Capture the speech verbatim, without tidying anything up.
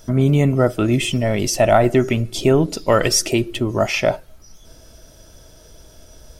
Armenian revolutionaries had either been killed or escaped to Russia.